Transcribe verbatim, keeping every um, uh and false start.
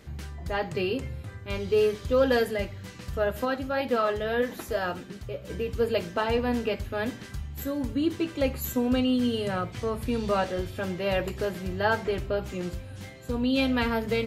that day, and they told us like for forty-five dollars um, it, it was like buy one get one. So we picked like so many uh, perfume bottles from there because we love their perfumes. So me and my husband